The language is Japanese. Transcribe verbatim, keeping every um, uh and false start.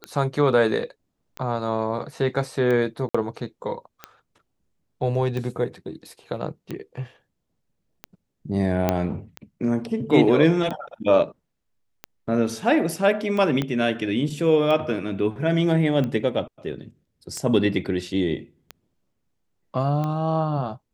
三兄弟で、あの、生活してるところも結構思い出深いというか好きかなっていう。いやー、まあ結構俺の中では、あの最後、最近まで見てないけど、印象があったのは、ドフラミンゴ編はでかかったよね。サボ出てくるし、ああ